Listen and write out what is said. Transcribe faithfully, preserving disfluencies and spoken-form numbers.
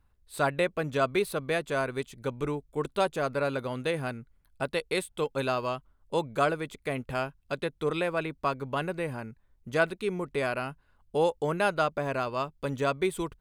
ਸਾਡੇ ਪੰਜਾਬੀ ਸੱਭਿਆਚਾਰ ਵਿੱਚ ਗੱਭਰੂ ਕੁੜਤਾ ਚਾਦਰਾ ਲਗਾਉਂਦੇ ਹਨ ਅਤੇ ਇਸ ਤੋਂ ਇਲਾਵਾ ਉਹ ਗਲ਼ ਵਿੱਚ ਕੈਂਠਾ ਅਤੇ ਤੁਰਲੇ ਵਾਲੀ ਪੱਗ ਬੰਨ੍ਹਦੇ ਹਨ ਜਦ ਕਿ ਮੁਟਿਆਰਾਂ ਉਹ ਉਹਨਾਂ ਦਾ ਪਹਿਰਾਵਾ ਪੰਜਾਬੀ ਸੂਟ